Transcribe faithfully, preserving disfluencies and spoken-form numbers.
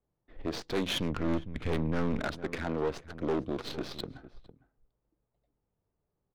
His station group became known as the Canwest Global System.